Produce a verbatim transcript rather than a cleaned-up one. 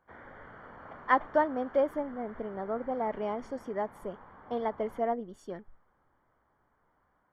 Actualmente es el entrenador de la Real Sociedad C, en la Tercera División.